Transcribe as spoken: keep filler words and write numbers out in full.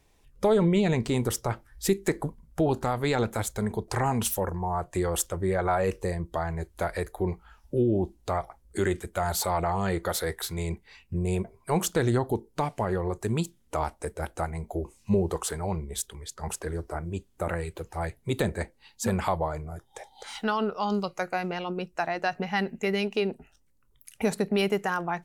Toi on mielenkiintoista. Sitten kun puhutaan vielä tästä niin kuin transformaatiosta vielä eteenpäin, että, että kun uutta yritetään saada aikaiseksi, niin, niin onko teillä joku tapa, jolla te mittaatte tätä niin kuin muutoksen onnistumista? Onko teillä jotain mittareita tai miten te sen havainnoitte? No on, on totta kai meillä on mittareita. Että mehän tietenkin, jos nyt mietitään vaikka